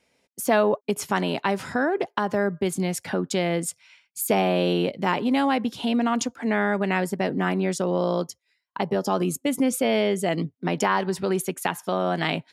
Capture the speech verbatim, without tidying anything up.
So it's funny. I've heard other business coaches say that, you know, I became an entrepreneur when I was about nine years old. I built all these businesses and my dad was really successful and I